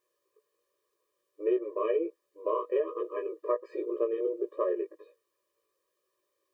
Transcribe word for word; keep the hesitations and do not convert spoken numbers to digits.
Nebenbei war er an einem Taxiunternehmen beteiligt.